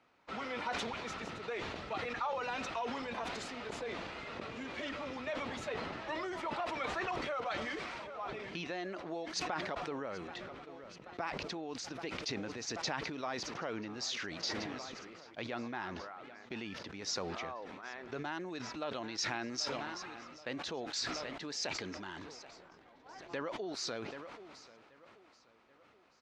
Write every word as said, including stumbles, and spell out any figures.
Women had to witness this today, but in our lands, our women have to see the same. You people will never be safe. Remove your governments, they don't care about you. He then walks back up the road, back towards the victim of this attack who lies prone in the street, a young man, believed to be a soldier. The man with blood on his hands then talks to a second man. There are also